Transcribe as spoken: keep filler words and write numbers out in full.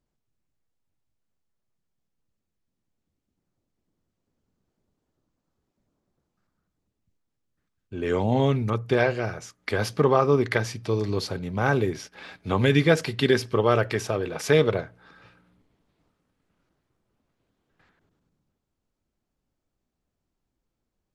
León, no te hagas, que has probado de casi todos los animales. No me digas que quieres probar a qué sabe la cebra.